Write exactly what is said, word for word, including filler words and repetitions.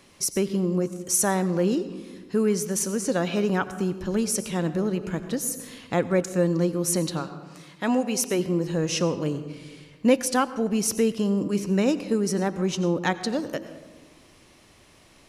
Speaking with Sam Lee, who is the solicitor heading up the police accountability practice at Redfern Legal Centre, and we'll be speaking with her shortly. Next up, we'll be speaking with Meg, who is an Aboriginal activist.